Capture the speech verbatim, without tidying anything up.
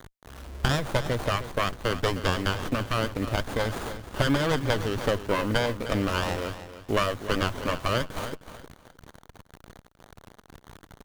I have such a soft spot for Big Bend National Park in Texas, primarily because it was so formative in my love for national parks.